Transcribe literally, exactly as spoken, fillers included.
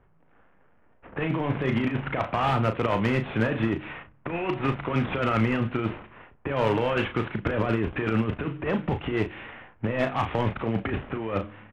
sem conseguir escapar naturalmente, né, de todos os condicionamentos teológicos que prevaleceram no seu tempo, porque, né, Afonso, como pessoa